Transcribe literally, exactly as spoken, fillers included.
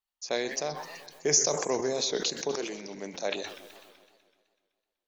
Saeta, esta provee a su equipo de la indumentaria.